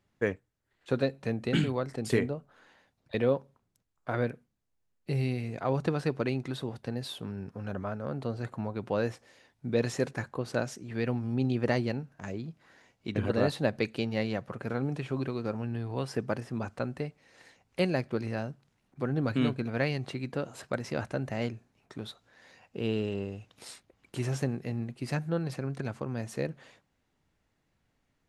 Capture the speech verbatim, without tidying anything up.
Sí, Yo te, te entiendo, igual te sí, entiendo, pero, a ver, eh, a vos te pasa que por ahí incluso vos tenés un, un hermano, entonces como que podés ver ciertas cosas y ver un mini Brian ahí, y es tipo verdad. tenés una pequeña I A, porque realmente yo creo que tu hermano y vos se parecen bastante en la actualidad. Por eso imagino Mm, que el Brian chiquito se parecía bastante a él, incluso. Eh, quizás en, en- quizás no necesariamente en la forma de ser,